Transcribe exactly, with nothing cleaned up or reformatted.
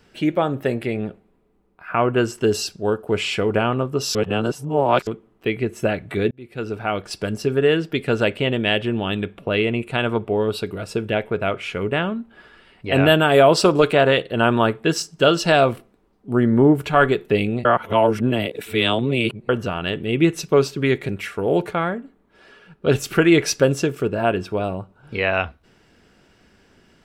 keep on thinking, how does this work with Showdown of the Sword? I don't think it's that good because of how expensive it is, because I can't imagine wanting to play any kind of a Boros aggressive deck without Showdown. Yeah. And then I also look at it and I'm like, this does have remove target thing cards on it. Maybe it's supposed to be a control card, but it's pretty expensive for that as well. Yeah.